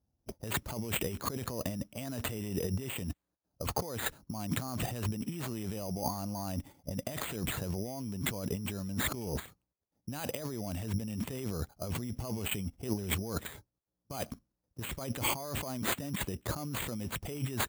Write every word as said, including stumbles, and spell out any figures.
has published a critical and annotated edition. Of course, Mein Kampf has been easily available online, and excerpts have long been taught in German schools. Not everyone has been in favor of republishing Hitler's works, but despite the horrifying stench that comes from its pages,